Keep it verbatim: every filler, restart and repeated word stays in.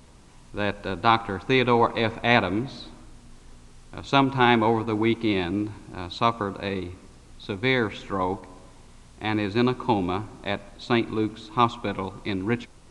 that uh, Doctor Theodore F. Adams, uh, sometime over the weekend, uh, suffered a severe stroke and is in a coma at Saint Luke's Hospital in Richmond.